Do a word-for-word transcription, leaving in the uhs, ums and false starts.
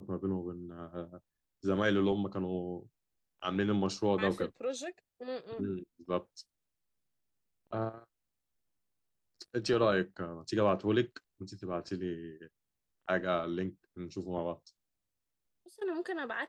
ما بينه وبين آه، زمايله اللي هم كانوا عاملين المشروع ده معاه في وكده. البروجكت. م-م. مم، بالظبط. آه، انت ايه رايك؟ آه، تيجي ابعتهولك وانت تبعتي لي حاجه لينك نشوفه مع بعض. بص انا ممكن ابعت